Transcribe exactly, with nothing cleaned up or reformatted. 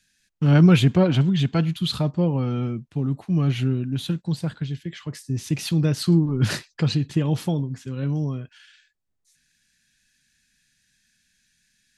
Ouais, moi, j'ai pas, j'avoue que j'ai pas du tout ce rapport. Euh, pour le coup, moi, je, le seul concert que j'ai fait, que je crois que c'était Section d'Assaut euh, quand j'étais enfant. Donc, c'est vraiment. euh,